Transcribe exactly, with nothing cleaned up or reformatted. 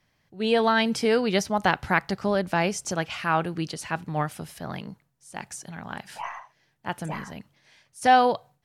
We align too. We just want that practical advice to like, how do we just have more fulfilling sex in our life? Yeah. That's amazing. Yeah. So